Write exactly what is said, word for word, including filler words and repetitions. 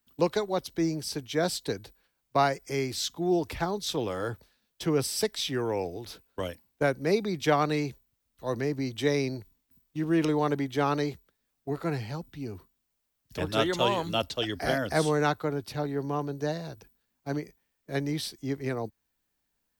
Look at what's being suggested by a school counselor to a six-year-old. Right. That maybe Johnny or maybe Jane, you really want to be Johnny? We're going to help you. Don't and tell your tell mom. You, not tell your parents. And, and we're not going to tell your mom and dad. I mean, and you, you, you know,